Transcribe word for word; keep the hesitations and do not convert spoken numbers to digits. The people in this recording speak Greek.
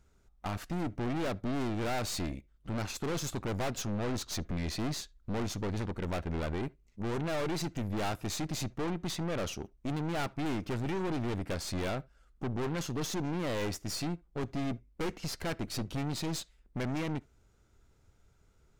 Αυτή η πολύ απλή δράση του να στρώσεις το κρεβάτι σου μόλις ξυπνήσεις, μόλις σηκωθείς από το κρεβάτι δηλαδή, μπορεί να ορίσει τη διάθεση της υπόλοιπης ημέρας σου. Είναι μια απλή και γρήγορη διαδικασία που μπορεί να σου δώσει μια αίσθηση ότι πέτυχες κάτι, ξεκίνησες με μια